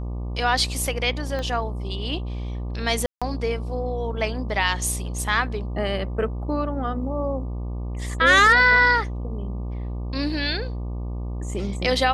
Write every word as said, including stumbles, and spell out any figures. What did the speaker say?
Eu acho que Segredos eu já ouvi, mas eu não devo lembrar, assim, sabe? É, Procura um Amor que seja Ah! bom pra mim. Uhum. Sim, sim. Eu já